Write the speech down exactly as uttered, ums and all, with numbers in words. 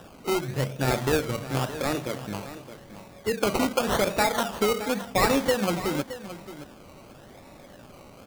એક ઘટના, બે ઘટના, ત્રણ ઘટના, એ પછી પણ સરકારના પેટનું પાણી કેમ મળતું નથી?